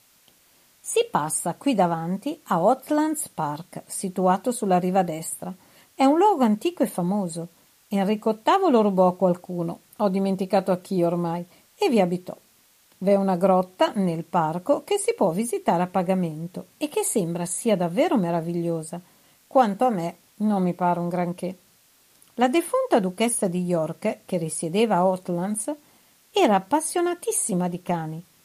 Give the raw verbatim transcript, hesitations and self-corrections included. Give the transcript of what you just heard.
Si passa qui davanti a Oatlands Park, situato sulla riva destra. È un luogo antico e famoso. Enrico ottavo lo rubò a qualcuno, ho dimenticato a chi ormai, e vi abitò. V'è una grotta nel parco che si può visitare a pagamento e che sembra sia davvero meravigliosa. Quanto a me, non mi pare un granché. La defunta duchessa di York, che risiedeva a Oatlands, era appassionatissima di cani